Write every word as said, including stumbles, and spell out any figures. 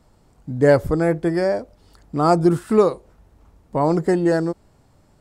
డెఫినెట్గా నా దృష్టిలో పవన్ కళ్యాణ్